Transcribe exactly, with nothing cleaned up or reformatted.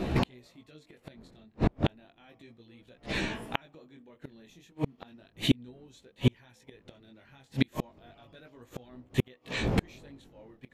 the case. He does get things done, and uh, I do believe that I've got a good working relationship with him, and uh, he knows that he has to get it done, and there has to be for, uh, a bit of a reform to get push things forward.